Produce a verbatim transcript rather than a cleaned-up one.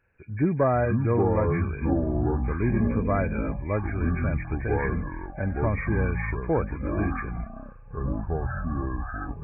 Dubai Go Luxury, the leading provider of luxury transportation and concierge support in the region.